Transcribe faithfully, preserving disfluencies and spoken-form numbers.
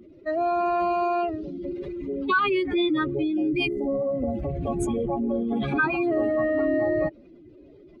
Higher than I've been before, take me higher.